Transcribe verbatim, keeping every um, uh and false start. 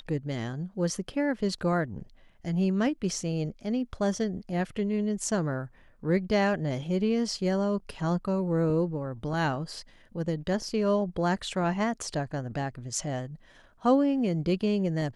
good man was the care of his garden, and he might be seen any pleasant afternoon in summer, rigged out in a hideous yellow calico robe or blouse, with a dusty old black straw hat stuck on the back of his head, hoeing and digging in that